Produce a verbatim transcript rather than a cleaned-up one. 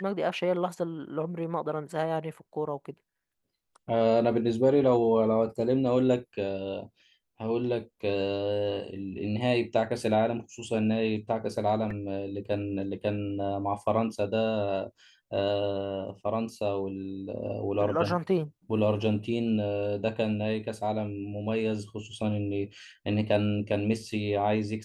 مجدي قفشه هي اللحظة اللي عمري ما أقدر أنساها يعني في الكورة وكده. آه، انا بالنسبه لي لو لو اتكلمنا اقول لك آه، هقول لك آه، النهائي بتاع كاس العالم، خصوصا النهائي بتاع كاس العالم آه، اللي كان اللي كان آه، مع فرنسا ده. آه، فرنسا وال- والارجنتين. الأرجنتين. والارجنتين آه، ده كان نهائي كاس عالم مميز، خصوصا ان ان كان كان ميسي عايز